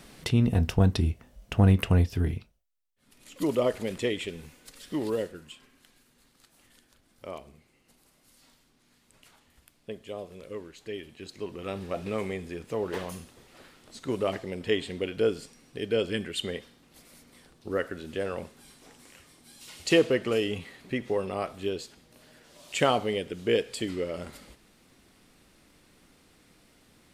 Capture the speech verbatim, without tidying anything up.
eighteen and twenty, twenty twenty-three. School documentation, school records. Um, I think Jonathan overstated just a little bit. I'm by no means the authority on school documentation, but it does it does interest me. Records in general. Typically, people are not just chomping at the bit to uh,